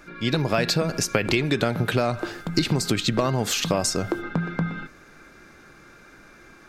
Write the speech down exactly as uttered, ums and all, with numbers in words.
Jedem Reiter ist bei dem Gedanken klar, ich muss durch die Bahnhofsstraße.